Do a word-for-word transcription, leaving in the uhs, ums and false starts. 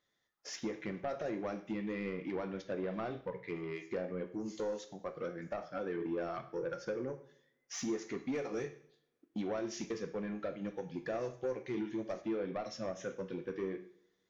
Si es que empata, igual tiene, igual no estaría mal porque queda nueve puntos con cuatro de desventaja, debería poder hacerlo. Si es que pierde, igual sí que se pone en un camino complicado porque el último partido del Barça va a ser contra el Atlético,